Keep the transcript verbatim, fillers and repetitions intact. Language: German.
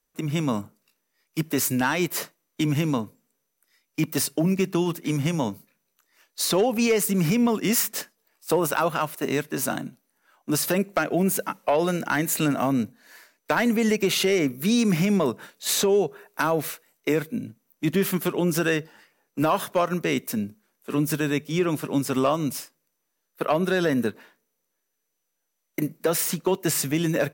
im Himmel? Gibt es Neid im Himmel? Gibt es Ungeduld im Himmel? So wie es im Himmel ist, soll es auch auf der Erde sein. Und es fängt bei uns allen Einzelnen an. Dein Wille geschehe, wie im Himmel, so auf Erden. Wir dürfen für unsere Nachbarn beten, für unsere Regierung, für unser Land, für andere Länder, dass sie Gottes Willen erkennen.